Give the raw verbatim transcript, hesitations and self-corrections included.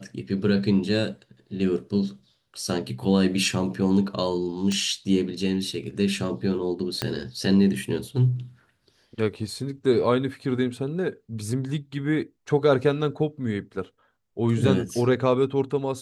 İpi bırakınca Liverpool sanki kolay bir şampiyonluk almış diyebileceğimiz şekilde şampiyon oldu bu sene. Sen ne düşünüyorsun? Ya kesinlikle aynı fikirdeyim seninle. Bizim lig gibi çok erkenden kopmuyor ipler. O yüzden Evet. o rekabet ortamı